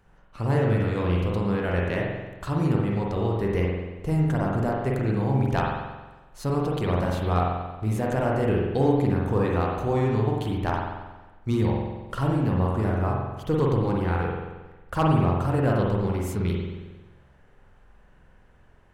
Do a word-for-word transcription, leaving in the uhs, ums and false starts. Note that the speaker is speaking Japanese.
花嫁のように整えられて神の身元を出て天から下ってくるのを見た。その時私は御座から出る大きな声がこういうのを聞いた。見よ、神の幕屋が人と共にある。神は彼らと共に住み、